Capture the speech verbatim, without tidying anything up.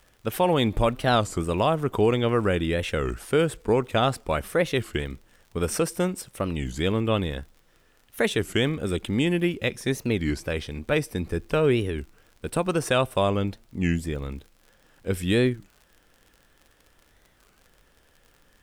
The following podcast was a live recording of a radio show first broadcast by Fresh F M with assistance from New Zealand On Air. Fresh F M is a community access media station based in Te Tauihu, the top of the South Island, New Zealand. If you